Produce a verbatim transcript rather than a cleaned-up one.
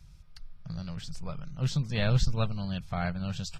And then Ocean's Eleven. Ocean's yeah, Ocean's Eleven only had five, and Ocean's